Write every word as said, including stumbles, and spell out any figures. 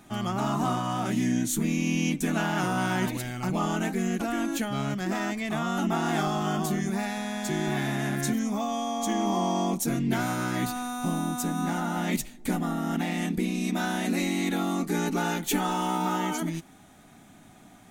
Ah, you sweet delight. Well, I want a good luck charm hanging on my arm to have, to have, to hold, to hold tonight, hold tonight. Come on and be my little good luck charm, my sweet.